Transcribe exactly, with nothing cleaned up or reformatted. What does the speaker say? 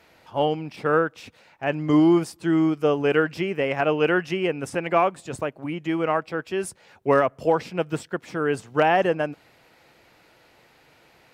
home church and moves through the liturgy. They had a liturgy in the synagogues, just like we do in our churches, where a portion of the scripture is read, and then